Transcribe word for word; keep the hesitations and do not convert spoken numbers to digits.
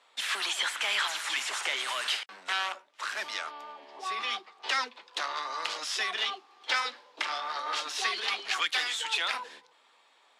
Il faut aller sur Skyrock. Il faut aller sur Skyrock. Ah, très bien. Cédric Quentin, Cédric Quentin, Cédric. Je vois qu'il y a du soutien.